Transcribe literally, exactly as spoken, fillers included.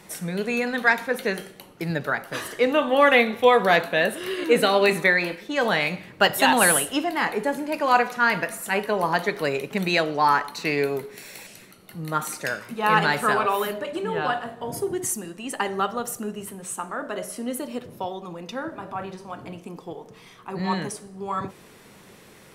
Smoothie in the breakfast is in the breakfast in the morning for breakfast is always very appealing, but similarly, yes. even that, it doesn't take a lot of time, but psychologically it can be a lot to muster yeah, in myself. Yeah, throw it all in. But you know yeah. what? Also with smoothies, I love, love smoothies in the summer, but as soon as it hit fall in the winter, my body doesn't want anything cold. I mm. want this warm